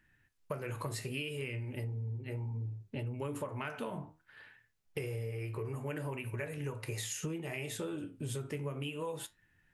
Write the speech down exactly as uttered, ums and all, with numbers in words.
Cuando los conseguís en, en- en- en un buen formato eh, y con unos buenos auriculares, lo que suena eso, yo tengo amigos